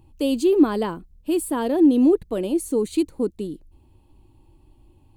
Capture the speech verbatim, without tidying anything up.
तेजी माला हे सारं निमूटपणे सोशीत होती.